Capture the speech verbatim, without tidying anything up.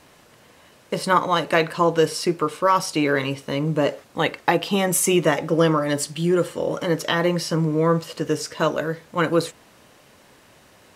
It's not like I'd call this super frosty or anything, but like I can see that glimmer and it's beautiful and it's adding some warmth to this color when it was